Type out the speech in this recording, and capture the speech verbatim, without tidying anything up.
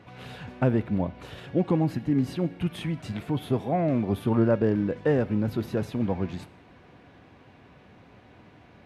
avec moi. On commence cette émission tout de suite. Il faut se rendre sur le label R, une association d'enregistrement